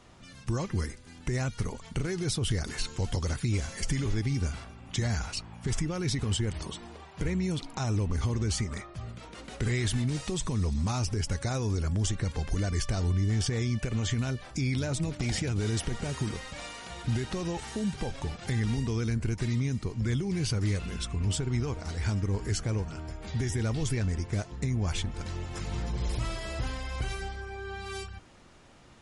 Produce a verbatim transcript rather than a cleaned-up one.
Broadway, teatro, redes sociales, fotografía, estilos de vida, jazz, festivales y conciertos, premios a lo mejor del cine. Tres minutos con lo más destacado de la música popular estadounidense e internacional y las noticias del espectáculo. De todo un poco en el mundo del entretenimiento, de lunes a viernes, con un servidor, Alejandro Escalona, desde La Voz de América en Washington.